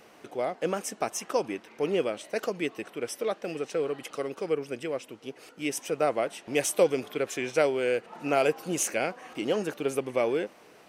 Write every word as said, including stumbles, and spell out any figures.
emancypacji kobiet, ponieważ te kobiety, które sto lat temu zaczęły robić koronkowe różne dzieła sztuki i je sprzedawać miastowym, które przyjeżdżały na letniska, pieniądze, które zdobywały,